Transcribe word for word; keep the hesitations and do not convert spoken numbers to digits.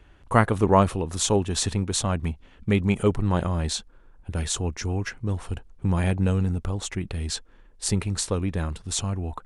Crack of the rifle of the soldier sitting beside me made me open my eyes, and I saw George Milford, whom I had known in the Pell Street days, sinking slowly down to the sidewalk.